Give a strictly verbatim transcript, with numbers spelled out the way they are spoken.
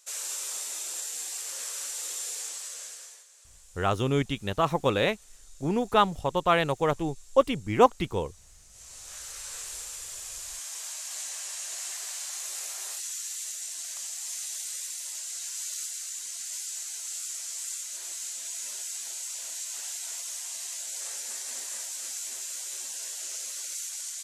ৰাজনৈতিক নেতাসকলে কোনো কাম সততাৰে নকৰাটো অতি বিৰক্তিকৰ।